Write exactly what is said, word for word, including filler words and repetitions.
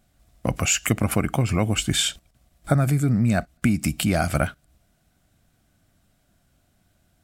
όπως και ο προφορικός λόγος της, αναδίδουν μια ποιητική άβρα.